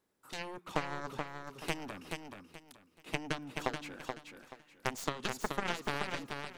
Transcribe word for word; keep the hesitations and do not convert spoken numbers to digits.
thing called kingdom, kingdom, kingdom culture, culture. And so just before I dive into